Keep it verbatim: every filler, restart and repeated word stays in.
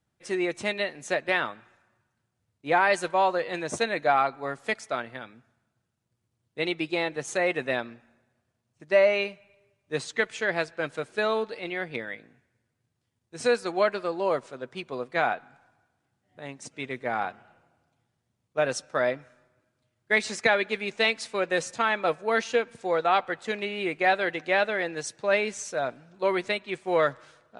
to the attendant and sat down. The eyes of all in the synagogue were fixed on him. Then he began to say to them, "Today the scripture has been fulfilled in your hearing." This is the word of the Lord for the people of God. Thanks be to God. Let us pray. Gracious God, we give you thanks for this time of worship, for the opportunity to gather together in this place. Uh, Lord, we thank you for uh,